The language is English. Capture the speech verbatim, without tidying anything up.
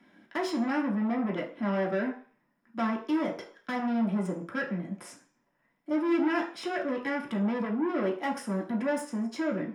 I should not have remembered it, however. By it, I mean his impertinence. If he had not shortly after made a really excellent address to the children,